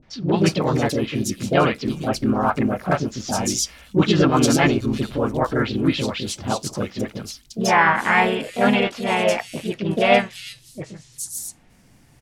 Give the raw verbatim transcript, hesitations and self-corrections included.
We'll link to organizations you can donate to, like the Moroccan Red Crescent Society, which is among the many who deployed workers and resources to help the quake's victims. Yeah, I donated today. If you can give, this is